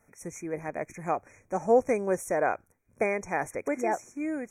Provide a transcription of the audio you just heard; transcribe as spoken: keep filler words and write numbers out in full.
so she would have extra help. The whole thing was set up fantastic, which yep. is huge.